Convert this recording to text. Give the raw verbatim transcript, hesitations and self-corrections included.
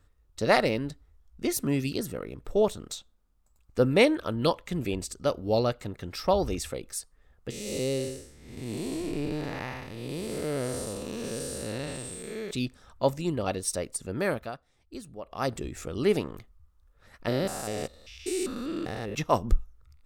To that end, this movie is very important. The men are not convinced that Waller can control these freaks, but of the United States of America is what I do for a living. And a job.